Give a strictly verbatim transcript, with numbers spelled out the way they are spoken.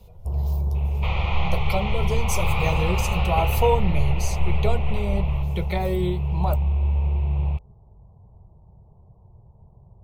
The convergence of gadgets into our phone means we don't need to carry much.